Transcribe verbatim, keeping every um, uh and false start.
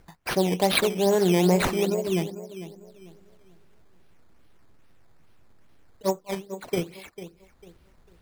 Como tá chegando, não mexe no meio. Não pode não ser.